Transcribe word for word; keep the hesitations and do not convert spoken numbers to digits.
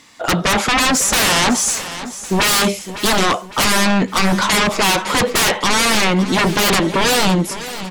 a buffalo sauce with, you know, on, on cauliflower, put that on your bed of greens,